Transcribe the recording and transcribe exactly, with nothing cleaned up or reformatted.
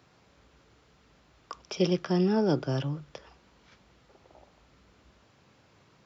телеканал огород